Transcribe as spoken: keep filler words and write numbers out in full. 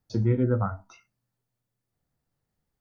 sedere davanti.